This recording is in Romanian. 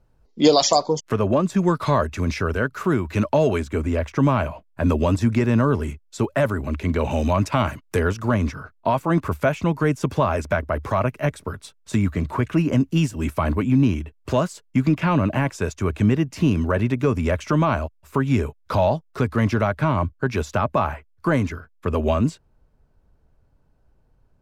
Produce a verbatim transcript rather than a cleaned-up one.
El așa cum... For the ones who work hard to ensure their crew can always go the extra mile, and the ones who get in early so everyone can go home on time, there's Grainger, offering professional-grade supplies backed by product experts so you can quickly and easily find what you need. Plus, you can count on access to a committed team ready to go the extra mile for you. Call, click Grainger dot com, or just stop by. Grainger, for the ones